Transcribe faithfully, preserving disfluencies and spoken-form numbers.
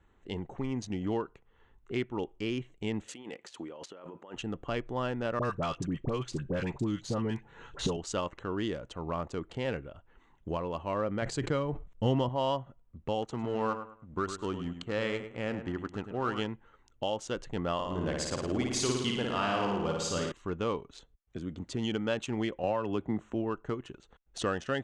in Queens, New York, April eighth in Phoenix. We also have a bunch in the pipeline that are about to be posted. That includes some in Seoul, South Korea, Toronto, Canada, Guadalajara, Mexico, Omaha, Baltimore, Bristol, U K, and Beaverton, Oregon, all set to come out in the next couple of weeks. So keep an eye out on the website for those. As we continue to mention, we are looking for coaches. Starting strength